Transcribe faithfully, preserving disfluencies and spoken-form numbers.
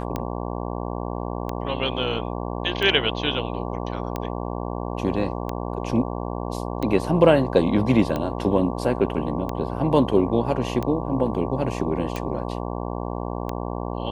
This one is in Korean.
그러면은 일주일에 며칠 정도 그렇게 하는데? 일주일에 중 이게 삼 분 하니까 육 일이잖아. 두 번 사이클 돌리면. 그래서 한 번 돌고 하루 쉬고 한 번 돌고 하루 쉬고 이런 식으로 하지.